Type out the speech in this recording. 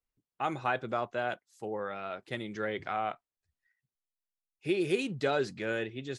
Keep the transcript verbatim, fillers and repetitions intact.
I'm hype about that for uh, Kenyon Drake. Uh, he he does good. He just